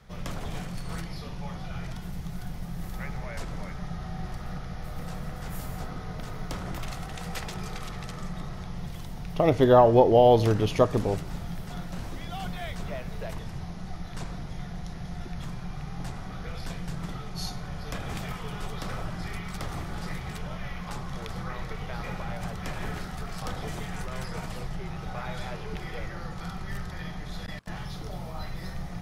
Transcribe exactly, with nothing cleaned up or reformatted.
Trying to figure out what walls are destructible.